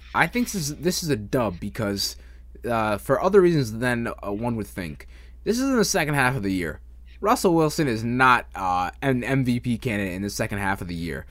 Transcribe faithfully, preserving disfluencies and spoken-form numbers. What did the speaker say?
I think this is, this is a dub because uh, for other reasons than uh, one would think. This is in the second half of the year. Russell Wilson is not uh, an M V P candidate in the second half of the year.